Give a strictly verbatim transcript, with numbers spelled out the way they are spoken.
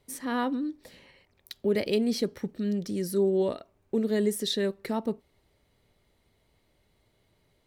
haben oder ähnliche Puppen, die so unrealistische Körper